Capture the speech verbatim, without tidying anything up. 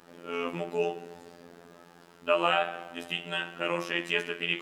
э, муку. Дала действительно хорошее тесто, перекрутила.